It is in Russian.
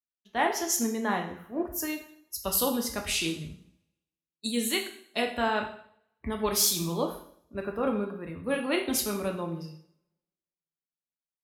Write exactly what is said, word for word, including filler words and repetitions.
Рождаемся с номинальной функцией способность к общению. И язык — это набор символов, на котором мы говорим. Вы же говорите на своем родном языке?